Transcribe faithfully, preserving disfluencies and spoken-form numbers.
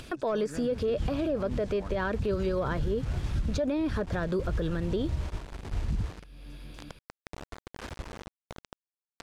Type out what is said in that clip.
पॉलिसीअ खे अहिड़े वक़्त ते तयारु कयो वियो आहे जॾहिं हथरादू अक़लमंदी